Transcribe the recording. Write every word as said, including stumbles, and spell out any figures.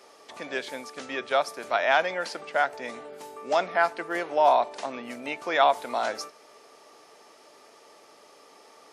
Conditions can be adjusted by adding or subtracting one half degree of loft on the uniquely optimized